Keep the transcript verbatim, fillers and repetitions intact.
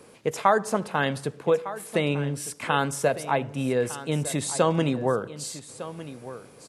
It's hard sometimes to put things, concepts, ideas into so many words.